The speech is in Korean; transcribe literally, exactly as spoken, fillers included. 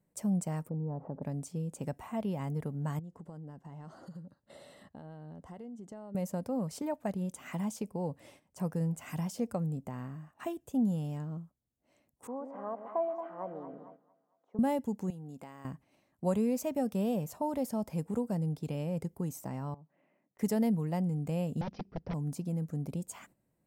청자분이어서 그런지 제가 팔이 안으로 많이 굽었나 봐요. 어, 다른 지점에서도 실력 발휘 잘 하시고 적응 잘 하실 겁니다. 화이팅이에요. 구사팔사 님 주말 부부입니다. 월요일 새벽에 서울에서 대구로 가는 길에 듣고 있어요. 그전엔 몰랐는데 일찍부터 움직이는 분들이 참